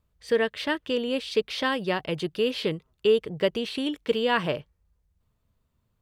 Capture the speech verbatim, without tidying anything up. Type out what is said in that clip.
सुरक्षा के लिए शिक्षा या एज्युकेशन एक गतिशील क्रिया है।